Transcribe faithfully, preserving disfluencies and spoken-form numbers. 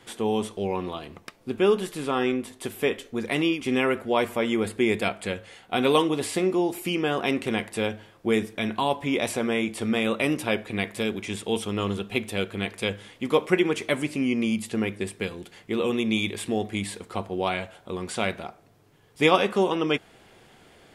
stores or online. The build is designed to fit with any generic Wi-Fi U S B adapter, and along with a single female N connector with an R P S M A to male N-type connector, which is also known as a pigtail connector, you've got pretty much everything you need to make this build. You'll only need a small piece of copper wire alongside that. The article on the